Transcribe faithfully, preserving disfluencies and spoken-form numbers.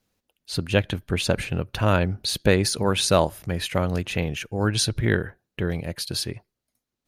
Subjective perception of time, space, or self may strongly change or disappear during ecstasy.